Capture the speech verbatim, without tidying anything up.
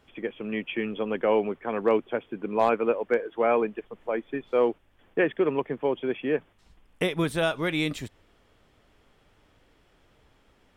to get some new tunes on the go, and we've kind of road tested them live a little bit as well in different places. So yeah, it's good. I'm looking forward to this year. It was uh, really interesting.